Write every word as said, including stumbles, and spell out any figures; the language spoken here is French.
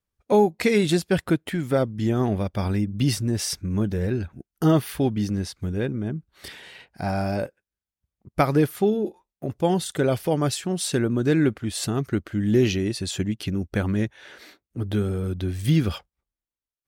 Ok, j'espère que tu vas bien. On va parler business model, info business model même. Euh, par défaut, on pense que la formation, c'est le modèle le plus simple, le plus léger. C'est celui qui nous permet de, de vivre